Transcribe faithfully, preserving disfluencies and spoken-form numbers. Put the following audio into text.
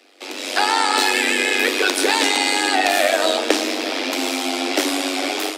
I could tell.